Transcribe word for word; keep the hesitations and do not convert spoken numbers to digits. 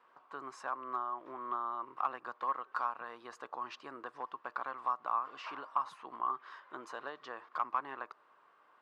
Înseamnă un alegător care este conștient de votul pe care îl va da și îl asumă, înțelege campania electorală.